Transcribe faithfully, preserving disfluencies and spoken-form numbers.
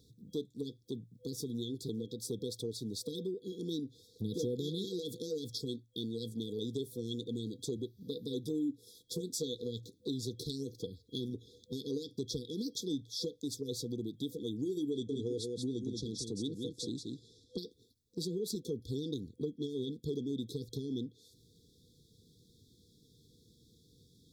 the, like the Basset and Young team, like it's their best horse in the stable. I mean, like, I, love, I love Trent and love Natalie. They're flying at the moment too, but, but they do. Trent's a, like he's a character, and I, I like the chance. I'm actually shot this race a little bit differently. Really, really good horse, really good chance to win, Foxy. But there's a horse here called Pounding. Luke Marion, Peter Moody, Kath Coleman.